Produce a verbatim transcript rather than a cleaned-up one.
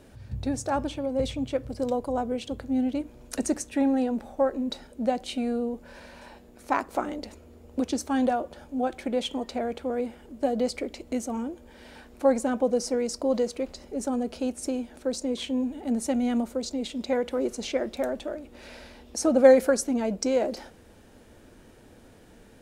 To establish a relationship with the local Aboriginal community, it's extremely important that you fact find, which is find out what traditional territory the district is on. For example, the Surrey School District is on the Katzie First Nation and the Semiahmoo First Nation territory. It's a shared territory. So the very first thing I did